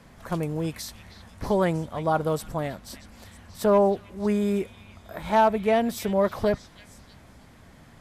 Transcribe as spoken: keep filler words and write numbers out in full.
coming weeks, pulling a lot of those plants. So we have, again, some more clip